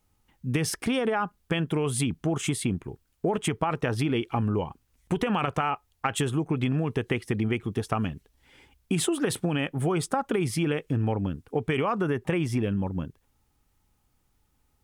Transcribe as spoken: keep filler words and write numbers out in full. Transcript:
Descrierea pentru o zi, pur și simplu. Orice parte a zilei am lua. Putem arăta acest lucru din multe texte din Vechiul Testament. Iisus le spune, voi sta trei zile în mormânt, o perioadă de trei zile în mormânt.